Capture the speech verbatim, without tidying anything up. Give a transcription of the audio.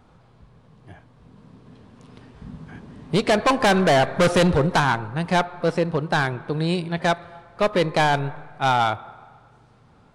นี่การป้องกันแบบเปอร์เซ็นต์ผลต่างนะครับเปอร์เซ็นต์ผลต่างตรงนี้นะครับก็เป็นการ